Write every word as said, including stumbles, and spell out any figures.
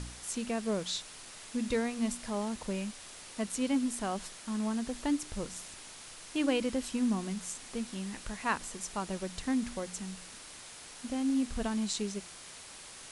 see Gavroche, who during this colloquy had seated himself on one of the fence posts. He waited a few moments, thinking that perhaps his father would turn towards him. Then he put on his shoes again.